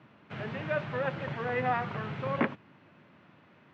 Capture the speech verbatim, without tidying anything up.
Bendigas por este pareja, por todos.